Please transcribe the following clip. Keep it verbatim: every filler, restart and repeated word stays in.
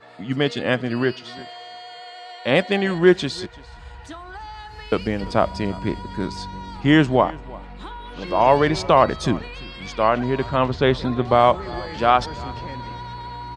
You mentioned Anthony Richardson. Anthony Richardson ended up being a top ten pick because here's why. It's already started too. You're starting to hear the conversations about Josh